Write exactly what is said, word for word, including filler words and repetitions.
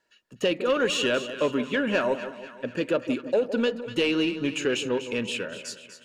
to take ownership over your health and pick up the ultimate daily nutritional insurance.